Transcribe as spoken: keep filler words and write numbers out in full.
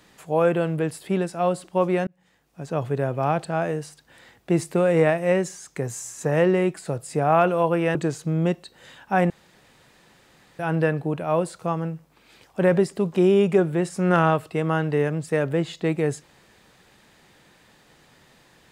Freude und willst vieles ausprobieren, was auch wieder Vata ist. Bist du eher S, gesellig, sozial orientiert, mit anderen gut auskommen? Oder bist du G, gewissenhaft, jemand, dem sehr wichtig ist,